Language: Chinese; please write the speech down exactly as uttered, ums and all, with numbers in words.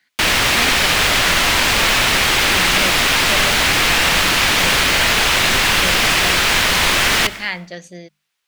看就是